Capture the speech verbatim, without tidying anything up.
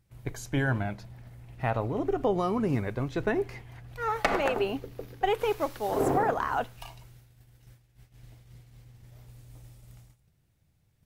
experiment had a little bit of baloney in it, don't you think? Uh, maybe. But it's April Fool's. We're allowed.